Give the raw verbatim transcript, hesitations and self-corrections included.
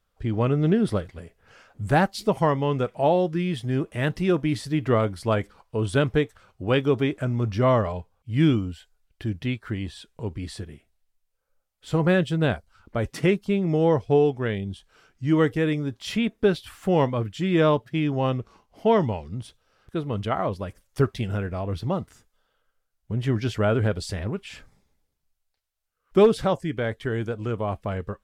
P one in the news lately. That's the hormone that all these new anti-obesity drugs like Ozempic, Wegovy, and Mounjaro use to decrease obesity. So imagine that. By taking more whole grains, you are getting the cheapest form of G L P one hormones, because Mounjaro is like thirteen hundred dollars a month. Wouldn't you just rather have a sandwich? Those healthy bacteria that live off fiber